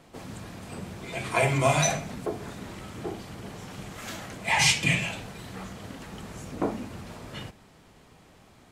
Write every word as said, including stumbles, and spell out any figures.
Einmal erstellen.